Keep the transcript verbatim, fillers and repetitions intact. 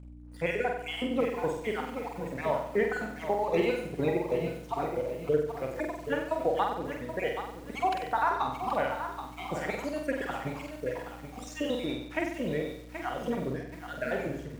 제가 개인적으로 거시기 남게 보시면 일단 저 에이에스 보내고 에이에스 보내고 생각을 하고 하고 있는데 이거를 따로 안 봐요. 자기 컨텐츠를 다 컨텐츠에 혹시 할 수 있는 아시는 분은 알려주시면